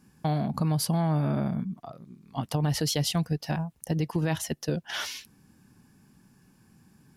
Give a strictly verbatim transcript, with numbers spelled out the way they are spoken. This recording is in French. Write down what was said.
en commençant euh, en ton association que tu as découvert cette